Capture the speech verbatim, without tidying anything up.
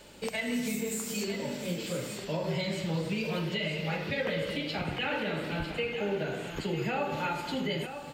Any given skill of interest. All hands must be on deck by parents, teachers, guardians, and stakeholders to help our students